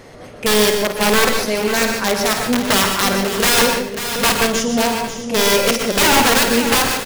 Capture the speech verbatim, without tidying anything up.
que por favor se unan a esa junta arbitral de consumo que este programa explica